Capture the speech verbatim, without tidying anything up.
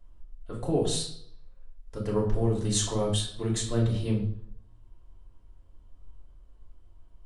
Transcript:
Of course, that the report of these scribes would explain to him